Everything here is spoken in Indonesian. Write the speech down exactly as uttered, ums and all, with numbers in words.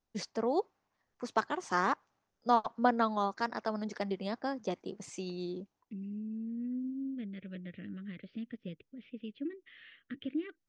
Justru Puspakarsa no, menongolkan atau menunjukkan dirinya ke Jati Besi. Hmm, bener-bener emang harusnya ke Jati Besi sih. Cuman akhirnya